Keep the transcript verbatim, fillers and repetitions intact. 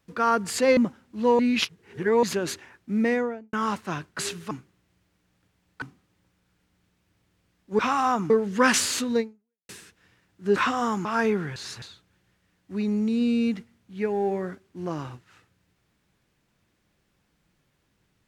God same Lord Jesus, Maranatha, we come, we're wrestling with the come virus. We need your love.